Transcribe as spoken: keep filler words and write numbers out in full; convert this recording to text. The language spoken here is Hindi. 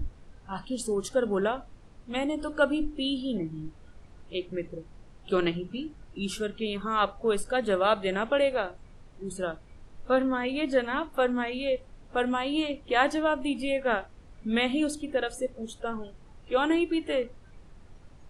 आखिर सोचकर बोला, मैंने तो कभी पी ही नहीं। एक मित्र, क्यों नहीं पी? ईश्वर के यहाँ आपको इसका जवाब देना पड़ेगा। दूसरा, फरमाइए जनाब, फरमाइए फरमाइए, क्या जवाब दीजिएगा? मैं ही उसकी तरफ से पूछता हूँ, क्यों नहीं पीते?